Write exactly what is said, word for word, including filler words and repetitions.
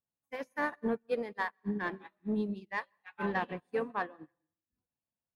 Sessa no tiene la unanimidad en la región valona.